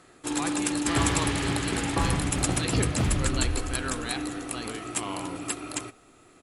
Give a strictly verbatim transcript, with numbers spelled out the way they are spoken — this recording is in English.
Why can't this one called like, like a better rapper? Like, um,